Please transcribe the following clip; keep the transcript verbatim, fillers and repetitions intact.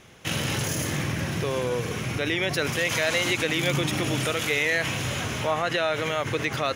तो गली में चलते हैं। कह रहे हैं जी गली में कुछ कबूतर गए हैं, वहाँ जाकर मैं आपको दिखा